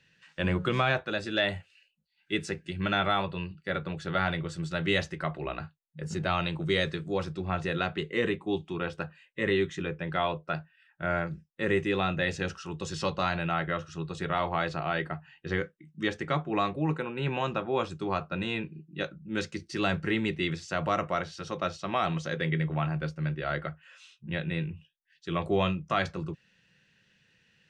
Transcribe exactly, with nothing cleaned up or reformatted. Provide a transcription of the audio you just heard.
Ja niin kuin, kyllä mä ajattelen silleen itsekin, mä näen Raamatun kertomuksen vähän niin kuin semmoisena viestikapulana. Että sitä on niin kuin viety vuosituhansien läpi eri kulttuureista, eri yksilöiden kautta, eri tilanteissa. Joskus on ollut tosi sotainen aika, joskus on ollut tosi rauhaisa aika. Ja se viestikapula on kulkenut niin monta vuosituhatta, niin, ja myöskin sillain primitiivisessä ja barbaarisessa sotaisessa maailmassa, etenkin niin kuin vanhan testamentin aika. Ja niin, silloin kun on taisteltu